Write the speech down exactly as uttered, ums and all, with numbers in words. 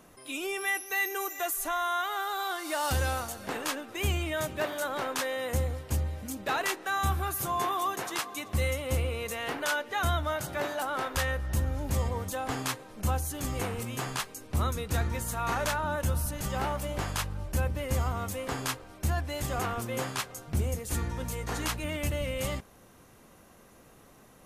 किवें तेनू दसां यारा दिल दियां गल्लां में डरदा हां सोच किते रहना जावां कल्ला मैं तू हो जा बस मेरी भावें जग सारा रुस जावे कदे आवे कदे जावे मेरे सुपने च गेड़े